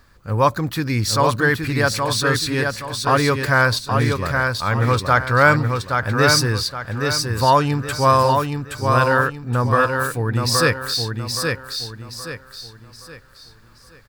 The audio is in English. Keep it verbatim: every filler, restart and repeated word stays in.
And welcome to the Salisbury Pediatric Associate audiocast. Audiocast. I'm your host, Doctor M. And this is and this is Volume twelve, Volume twelve, letter number forty-six. Forty-six.